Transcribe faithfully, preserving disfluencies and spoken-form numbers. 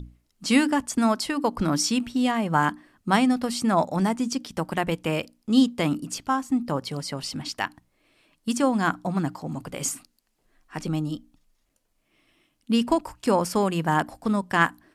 じゅうがつの中国の シーピーアイ は前の年の同じ時期と比べて にてんいちパーセント 上昇しました。以上が主な項目です。はじめに、李克強総理はここのか、